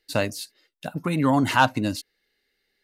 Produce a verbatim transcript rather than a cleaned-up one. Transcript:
sites to upgrade your own happiness.